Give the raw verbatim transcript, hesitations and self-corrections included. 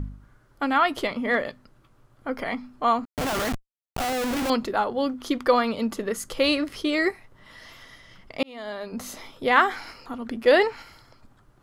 Oh, now I can't hear it. Okay, well, whatever. Uh, we won't do that. We'll keep going into this cave here. And yeah, that'll be good.